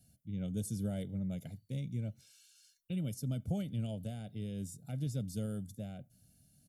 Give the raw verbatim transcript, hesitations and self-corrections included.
you know, this is right. When I'm like, I think, you know, anyway, so my point in all that is I've just observed that